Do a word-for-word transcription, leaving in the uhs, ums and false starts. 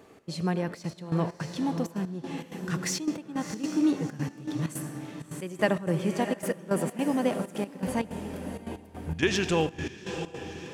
取締役社長の秋元さんに革新的な取り組み伺っていきます。デジタルホールフューチャーピックス、どうぞ最後までお付き合いください。デジタル